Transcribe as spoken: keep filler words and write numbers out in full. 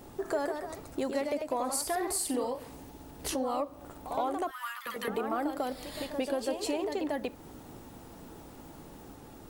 curve, you get a constant slope throughout all the point of the demand curve because the change in the